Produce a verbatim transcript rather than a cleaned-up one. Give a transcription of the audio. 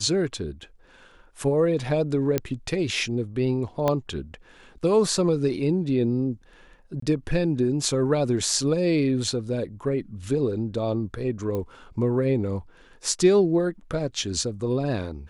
deserted, for it had the reputation of being haunted, though some of the Indian dependents, or rather slaves, of that great villain Don Pedro Moreno still worked patches of the land.